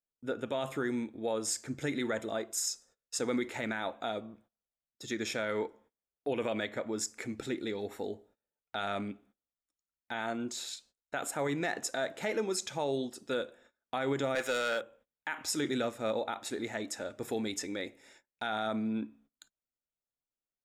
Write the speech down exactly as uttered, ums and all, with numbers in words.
the, the bathroom was completely red lights. So when we came out um, to do the show, all of our makeup was completely awful. Um, and that's how we met. Uh, Caitlin was told that I would either absolutely love her or absolutely hate her before meeting me. Um,